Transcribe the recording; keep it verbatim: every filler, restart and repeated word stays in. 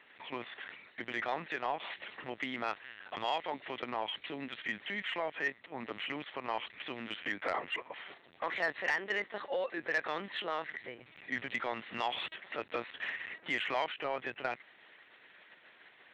Schluss über die ganze Nacht, wobei man am Anfang von der Nacht besonders viel Tiefschlaf hat und am Schluss der Nacht besonders viel Traumschlaf. Okay, das verändert sich auch über den ganzen Schlaf gesehen? Über die ganze Nacht. Das, die Schlafstadien treten